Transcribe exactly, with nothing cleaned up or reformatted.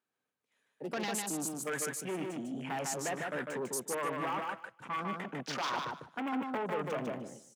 Reconnaissance versatility has led her to explore rock, punk, and trap, among other genres.